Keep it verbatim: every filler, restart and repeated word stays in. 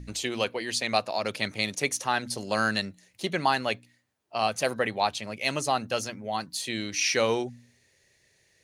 to like what you're saying about the auto campaign. It takes time to learn, and keep in mind, like uh, to everybody watching, like Amazon doesn't want to show